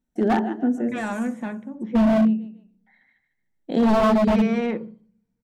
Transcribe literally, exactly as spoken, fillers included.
ciudad, entonces... Claro, exacto. Sí. Eh,